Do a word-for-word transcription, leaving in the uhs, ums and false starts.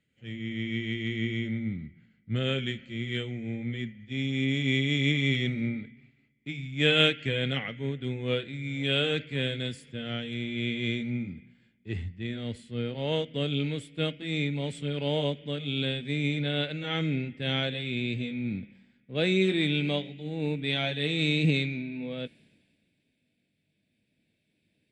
مالك يوم الدين إياك نعبد وإياك نستعين اهدنا الصراط المستقيم صراط الذين أنعمت عليهم غير المغضوب عليهم